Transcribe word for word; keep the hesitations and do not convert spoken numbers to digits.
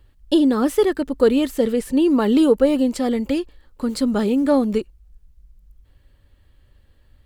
ఈ నాసిరకపు కొరియర్ సర్వీస్ని మళ్ళీ ఉపయోగించాలంటే కొంచెం భయంగా ఉంది.